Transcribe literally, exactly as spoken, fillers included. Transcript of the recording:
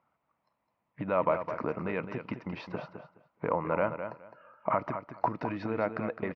Bir daha baktıklarında yaratık gitmişti ve onlara artık kurtarıcıları hakkında